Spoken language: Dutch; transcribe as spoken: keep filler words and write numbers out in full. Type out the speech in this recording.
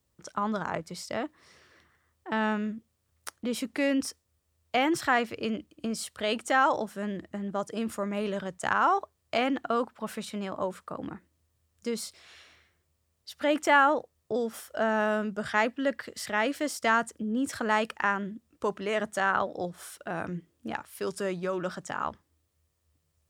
het andere uiterste. Um, dus je kunt en schrijven in, in spreektaal of een, een wat informelere taal en ook professioneel overkomen. Dus spreektaal of uh, begrijpelijk schrijven staat niet gelijk aan populaire taal of um, ja, veel te jolige taal.